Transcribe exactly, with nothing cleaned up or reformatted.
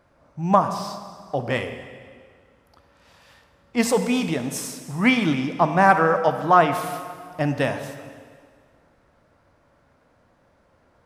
must obey. Is obedience really a matter of life and death?